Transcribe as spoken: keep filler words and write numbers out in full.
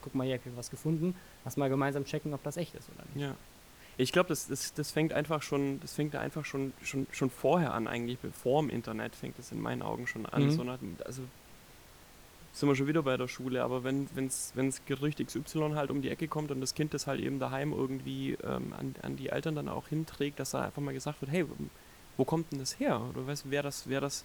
guck mal hier, ich habe was gefunden, lass mal gemeinsam checken, ob das echt ist oder nicht. Ja. Ich glaube, das, das, das fängt einfach schon, das fängt einfach schon, schon, schon vorher an, eigentlich, vor dem Internet fängt es in meinen Augen schon an. Mhm. So, also sind wir schon wieder bei der Schule, aber wenn wenn's, wenn's Gerücht X Y halt um die Ecke kommt und das Kind das halt eben daheim irgendwie ähm, an, an die Eltern dann auch hinträgt, dass da einfach mal gesagt wird, hey, wo kommt denn das her? Oder weißt du, wer das, wer das,